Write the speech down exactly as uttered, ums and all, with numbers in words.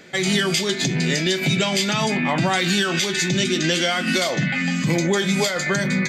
Right here with you, and if you don't know, I'm right here with you, nigga. Nigga, I go. Where you at, bruh?